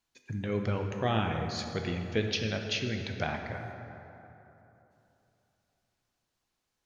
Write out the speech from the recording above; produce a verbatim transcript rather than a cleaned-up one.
the Nobel Prize for the invention of chewing tobacco.